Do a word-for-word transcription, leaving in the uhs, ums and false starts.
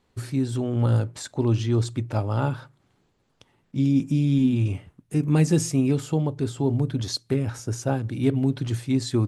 fiz uma psicologia hospitalar e, e- mas assim, eu sou uma pessoa muito dispersa, sabe? E é muito difícil